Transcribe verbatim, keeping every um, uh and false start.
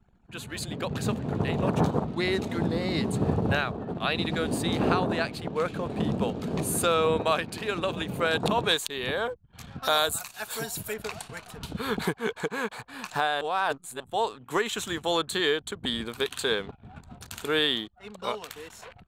Just recently got myself a grenade launcher with grenades. Now, I need to go and see how they actually work on people. So my dear lovely friend Thomas here has Efra's favorite victim. has graciously volunteered to be the victim. Three. Aim lower, uh,